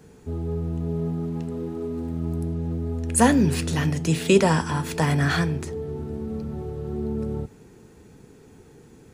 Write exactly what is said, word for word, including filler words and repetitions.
Sanft landet die Feder auf deiner Hand.